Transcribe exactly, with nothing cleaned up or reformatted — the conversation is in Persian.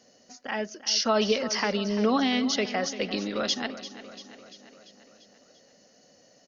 از شایع ترین نوع شکستگی می باشد.